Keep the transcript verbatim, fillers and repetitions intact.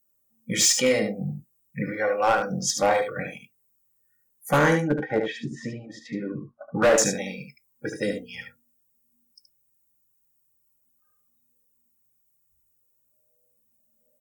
Your skin and your lungs vibrate. Find the pitch that seems to resonate within you.